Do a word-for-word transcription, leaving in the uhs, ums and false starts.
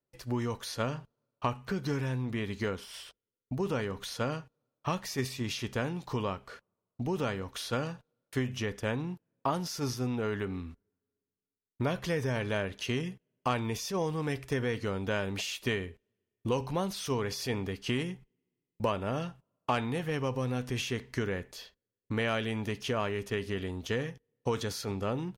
bu yoksa hakkı gören bir göz. Bu da yoksa hak sesi işiten kulak. Bu da yoksa fücceten ansızın ölüm. Naklederler ki annesi onu mektebe göndermişti. Lokman suresindeki "Bana, anne ve babana teşekkür et" mealindeki ayete gelince hocasından